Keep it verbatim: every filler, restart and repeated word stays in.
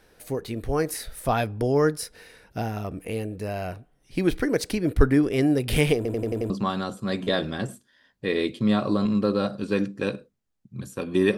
fourteen points, five boards, um, and uh, he was pretty much keeping Purdue in the game. Manasına gelmez. E, kimya alanında da özellikle mesela veri